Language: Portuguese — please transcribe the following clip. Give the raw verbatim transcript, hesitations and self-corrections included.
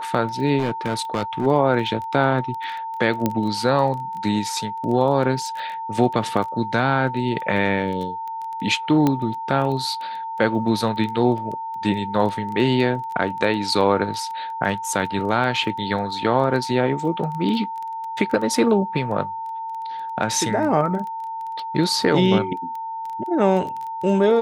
que fazer até as quatro horas da tarde, pego o busão de cinco horas, vou para a faculdade, é, estudo e tal, pego o busão de novo de nove e meia às dez horas, a gente sai de lá, chega em onze horas, e aí eu vou dormir e fica nesse looping, mano. Que Assim, da hora. e o seu, mano? E, não, o meu